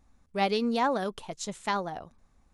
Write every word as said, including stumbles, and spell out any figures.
Red and yellow catch a fellow.